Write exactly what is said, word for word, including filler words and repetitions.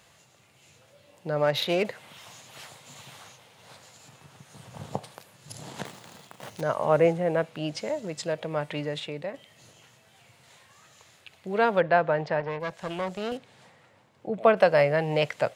Now my shade. ना orange है ना पीच है, विचला टमाटरी जा शेड है। पूरा वड्डा बंच आ जाएगा, थल्लों दी ऊपर तक आएगा, नेक तक।